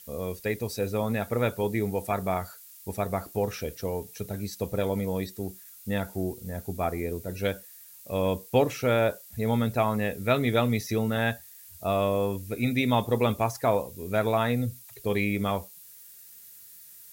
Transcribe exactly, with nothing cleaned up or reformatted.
v tejto sezóne a prvé pódium vo farbách, vo farbách Porsche, čo, čo takisto prelomilo istú nejakú, nejakú bariéru. Takže Porsche je momentálne veľmi, veľmi silné. V Indii mal problém Pascal Wehrlein, ktorý mal